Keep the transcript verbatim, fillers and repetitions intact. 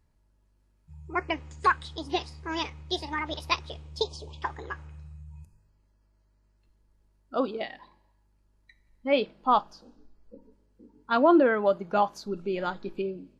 What the fuck is this? Oh yeah, this is gonna be the statue Tixie was talking about. Oh yeah. Hey, Pot. I wonder what the gods would be like if you